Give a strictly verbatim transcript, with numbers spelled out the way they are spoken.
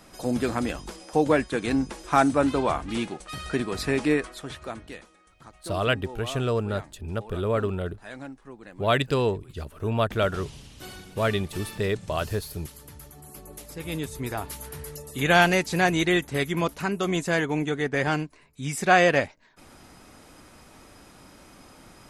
공정하며 포괄적인 한반도와 미국 그리고 세계 소식과 함께 చాలా డిప్రెషన్లో ఉన్న చిన్న పిల్లవాడు ఉన్నాడు. వాడితో ఎవరూ మాట్లాడరు. వాడిని చూస్తే బాధేస్తుంది. 세계 뉴스입니다. 이란의 지난 일 일 대규모 탄도미사일 공격에 대한 이스라엘의